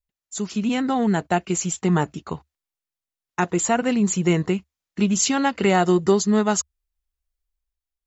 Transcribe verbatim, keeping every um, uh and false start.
sugiriendo un ataque sistemático. A pesar del incidente, Trivision ha creado dos nuevas